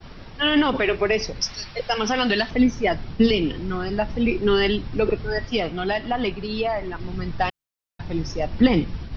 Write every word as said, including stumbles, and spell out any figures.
No, no, no, pero por eso, est- estamos hablando de la felicidad plena, no de la feli- no de lo que tú decías, no la, la alegría, la momentánea, la felicidad plena.